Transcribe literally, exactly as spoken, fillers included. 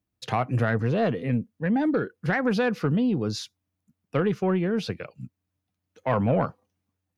taught in driver's ed. And remember, driver's ed for me was thirty, forty years ago or more.